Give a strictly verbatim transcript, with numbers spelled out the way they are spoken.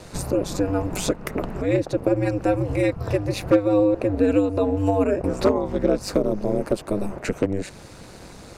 Strasznie nam przykro. Bo jeszcze pamiętam, jak kiedyś śpiewało, kiedy rodą mury. To wygrać z chorobą, jaka szkoda. Przychodnisz